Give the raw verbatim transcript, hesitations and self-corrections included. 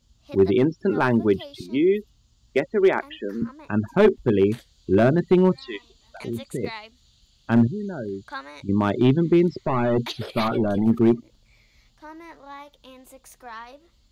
with instant language to use, get a reaction, and, and hopefully learn a thing or two that will stick. And who knows, comment. You might even be inspired to start learning Greek. Comment, like, and subscribe.